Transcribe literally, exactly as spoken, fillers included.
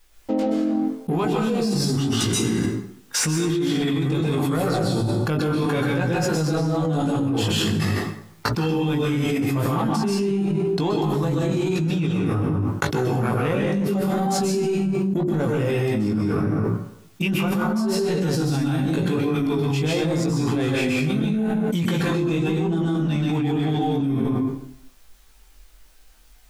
Уважаемые слушатели, слышали ли вы эту фразу, которую когда-то сказал нам Муше? Кто владеет информацией, тот владеет миром. Кто управляет информацией, управляет миром. Информация – это знание, которое мы получаем из окружающего мира и которое дает нам наиболее полную